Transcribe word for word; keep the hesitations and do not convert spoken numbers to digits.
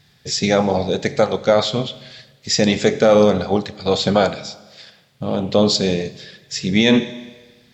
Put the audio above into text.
sigamos detectando casos que se han infectado en las últimas dos semanas, ¿no? Entonces, si bien